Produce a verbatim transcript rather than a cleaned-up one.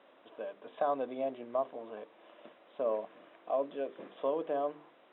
the, the sound of the engine muffles it. So I'll just slow it down